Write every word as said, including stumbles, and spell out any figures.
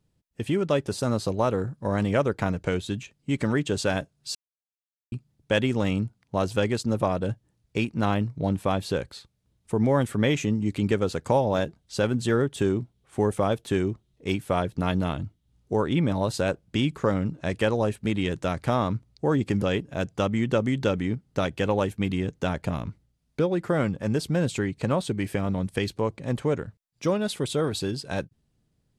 If you would like to send us a letter or any other kind of postage, you can reach us at Betty Lane, Las Vegas, Nevada, eight nine one five six. For more information, you can give us a call at seven zero two, four five two, eight five nine nine or email us at b crone at get a life media dot com, or you can write at w w w dot get a life media dot com. Billy Crone and this ministry can also be found on Facebook and Twitter. Join us for services at